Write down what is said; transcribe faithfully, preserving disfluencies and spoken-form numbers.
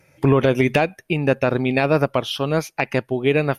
Pluralitat indeterminada de persones a què pogueren afectar